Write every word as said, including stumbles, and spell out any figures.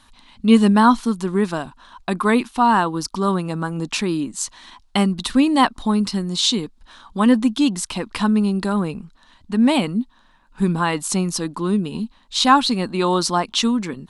Near the mouth of the river, a great fire was glowing among the trees, and between that point and the ship, one of the gigs kept coming and going. The men, whom I had seen so gloomy, shouting at the oars like children,